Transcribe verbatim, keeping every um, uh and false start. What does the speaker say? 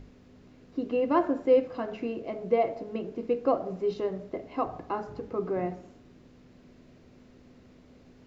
he gave us a safe country and dared to make difficult decisions that helped us to progress